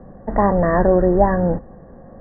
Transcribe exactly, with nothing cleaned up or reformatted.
การนะรู้หรือยัง